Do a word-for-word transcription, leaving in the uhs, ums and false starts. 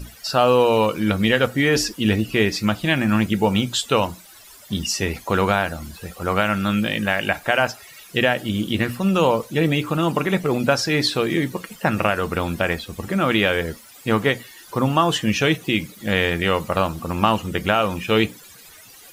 los miré a los pibes y les dije, ¿se imaginan en un equipo mixto? Y se descolocaron, se descolocaron ¿no? la, las caras. Era, y, y en el fondo, y alguien me dijo, no, ¿por qué les preguntás eso? Y digo, ¿y por qué es tan raro preguntar eso? ¿Por qué no habría de...? Digo, ¿qué? Con un mouse y un joystick, eh, digo, perdón, con un mouse, un teclado, un joystick,